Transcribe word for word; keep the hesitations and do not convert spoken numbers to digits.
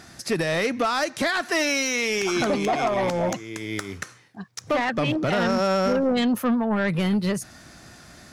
today by Kathy. Hello. Kathy, I'm in from Oregon, just